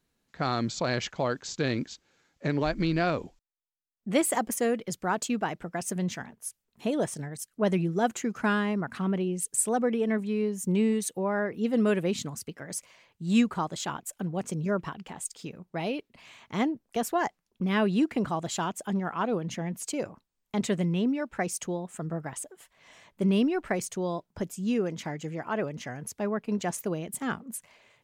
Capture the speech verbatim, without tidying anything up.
com slash Clark Stinks and let me know. This episode is brought to you by Progressive Insurance. Hey, listeners, whether you love true crime or comedies, celebrity interviews, news, or even motivational speakers, you call the shots on what's in your podcast queue, right? And guess what? Now you can call the shots on your auto insurance, too. Enter the Name Your Price tool from Progressive. The Name Your Price tool puts you in charge of your auto insurance by working just the way it sounds.